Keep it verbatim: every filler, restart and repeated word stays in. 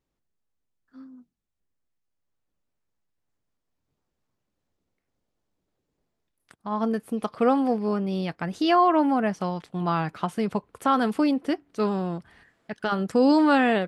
아, 근데 진짜 그런 부분이 약간 히어로물에서 정말 가슴이 벅차는 포인트? 좀 약간 도움을